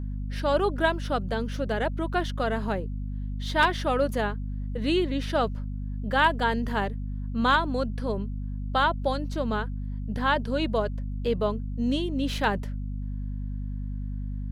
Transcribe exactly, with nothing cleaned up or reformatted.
স্বরগ্রাম শব্দাংশ দ্বারা প্রকাশ করা হয়, সা ষড়জা, রি ঋষভ, গা গান্ধার, মা মধ্যম, পা পঞ্চমা, ধা ধৈবত এবং নি নিষাধ।